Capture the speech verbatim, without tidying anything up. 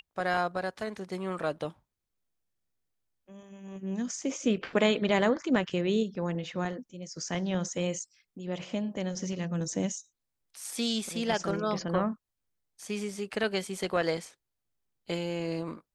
para, para estar entretenido un rato. Mm, No sé si por ahí, mira, la última que vi, que bueno, igual tiene sus años, es Divergente, no sé si la conoces, Sí, por ahí sí, te, la son, te conozco. sonó. Sí, sí, sí, creo que sí sé cuál es. Eh,